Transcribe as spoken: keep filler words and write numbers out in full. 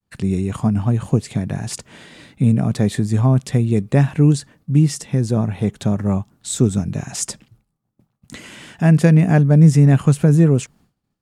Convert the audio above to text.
تخلیه خانه‌های خود کرده است. این آتش‌سوزی‌ها طی ده روز بیست هزار هکتار را سوزانده است. انتونی البنیزی نخست وزیر